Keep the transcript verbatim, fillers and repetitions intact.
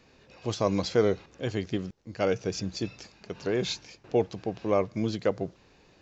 A fost o atmosferă efectiv în care te-ai simțit că trăiești sportul popular, muzica populară.